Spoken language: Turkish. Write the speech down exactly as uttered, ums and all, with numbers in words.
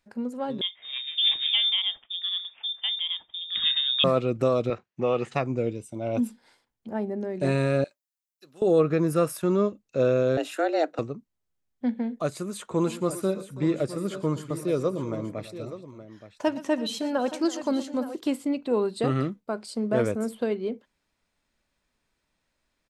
Hakkımız var. Doğru, doğru. Doğru, sen de öylesin, evet. Aynen öyle. Eee, bu organizasyonu, eee, şöyle yapalım. Hı hı. Açılış konuşması, bir açılış konuşması yazalım mı en başta? Tabii tabii. Şimdi açılış konuşması kesinlikle Hı olacak. hı. Bak şimdi ben sana Evet. söyleyeyim.